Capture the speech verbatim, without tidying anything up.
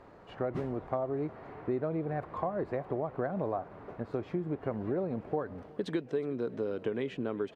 struggling with poverty, they don't even have cars. They have to walk around a lot. And so shoes become really important. It's a good thing that the donation numbers